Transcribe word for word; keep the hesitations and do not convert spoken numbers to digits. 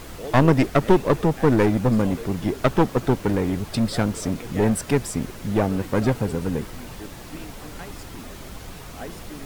ꯑꯃꯗꯤ ꯑꯇꯣꯞ ꯑꯇꯣꯞꯄ ꯂꯩꯔꯤꯕ ꯃꯅꯤꯄꯨꯔꯒꯤ ꯑꯇꯣꯞ ꯑꯇꯣꯞꯄ ꯂꯩꯔꯤꯕ ꯆꯤꯡꯁꯥꯡꯁꯤꯡ ꯂꯦꯟꯁꯀꯦꯞꯁꯤꯡ ꯌꯥꯝꯅ ꯐꯖ ꯐꯖꯕ ꯂꯩ꯫